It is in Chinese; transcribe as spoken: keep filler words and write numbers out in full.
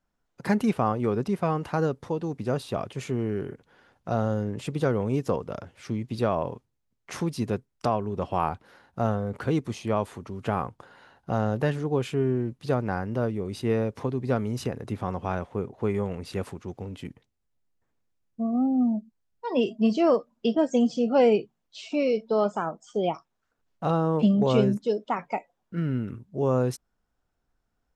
看地方，有的地方它的坡度比较小，就是嗯是比较容易走的，属于比较初级的道路的话，嗯可以不需要辅助杖，呃，但是如果是比较难的，有一些坡度比较明显的地方的话，会会用一些辅助工具。哦，那你你就一个星期会去多少次呀？嗯，我平均就大概。嗯我